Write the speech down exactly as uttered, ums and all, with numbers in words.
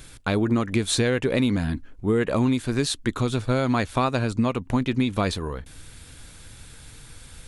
I would not give Sarah to any man, were it only for this, because of her my father has not appointed me viceroy.